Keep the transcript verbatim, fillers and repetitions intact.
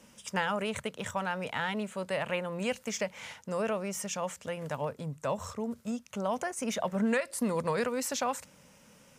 Genau richtig. Ich habe nämlich eine der renommiertesten Neurowissenschaftlerinnen hier im Dachraum eingeladen. Sie ist aber nicht nur Neurowissenschaftlerin.